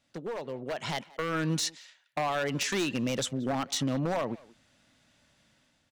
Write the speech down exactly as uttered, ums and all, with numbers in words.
the world, or what had earned our intrigue and made us want to know more.